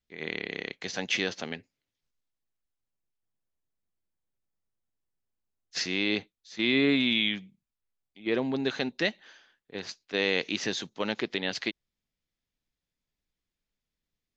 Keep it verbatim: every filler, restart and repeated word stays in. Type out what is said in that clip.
que, que están chidas también. Sí, sí, y, y era un buen de gente, este, y se supone que tenías que